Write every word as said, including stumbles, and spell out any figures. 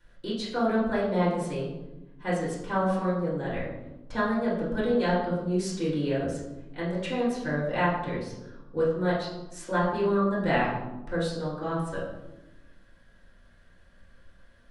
Each Photoplay magazine has its California letter, telling of the putting up of new studios and the transfer of actors, with much slap-you-on-the-back personal gossip.